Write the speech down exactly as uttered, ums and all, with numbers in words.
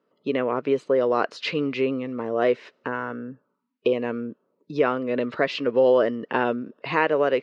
you know, obviously a lot's changing in my life, um, and I'm young and impressionable and um, had a lot of